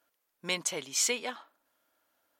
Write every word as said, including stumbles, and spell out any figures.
mentalisere